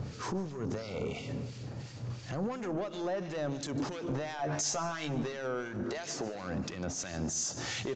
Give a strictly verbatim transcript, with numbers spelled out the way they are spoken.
Who were they? I wonder what led them to put that sign, their death warrant in a sense. If